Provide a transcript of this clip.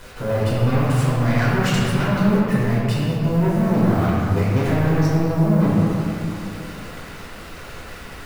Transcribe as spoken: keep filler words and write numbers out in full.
But I came out from my house to find out that I can't move on. They get out of the room.